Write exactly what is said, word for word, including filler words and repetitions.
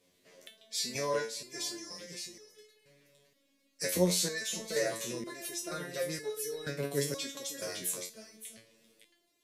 Signore e signori e signori, è forse superfluo manifestare la mia emozione per questa circostanza.